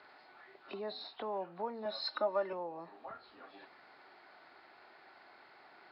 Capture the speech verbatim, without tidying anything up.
я сто больно с ковалева